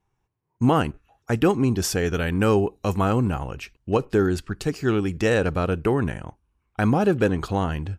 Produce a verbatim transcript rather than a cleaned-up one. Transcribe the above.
Mine. I don't mean to say that I know, of my own knowledge, what there is particularly dead about a doornail. I might have been inclined,